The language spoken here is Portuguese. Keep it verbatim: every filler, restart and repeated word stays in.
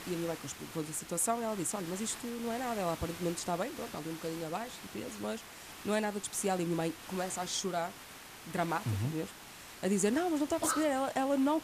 E a minha mãe explicou-lhe a situação e ela disse, olha, mas isto não é nada, ela aparentemente está bem, pronto, ali um bocadinho abaixo de peso, mas não é nada de especial. E a minha mãe começa a chorar, dramático uhum. mesmo, a dizer, não, mas não está a perceber, ela, ela não